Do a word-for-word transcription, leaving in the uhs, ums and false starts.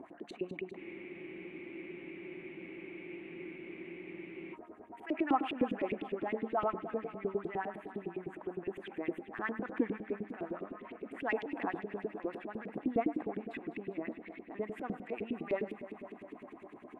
Slightly larger than the first one, but its length थोड़ी छोटी है, and it's a very dense